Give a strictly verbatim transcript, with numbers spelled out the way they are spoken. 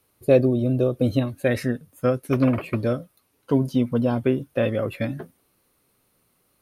再度赢得本项赛事，则自动取得洲际国家杯代表权。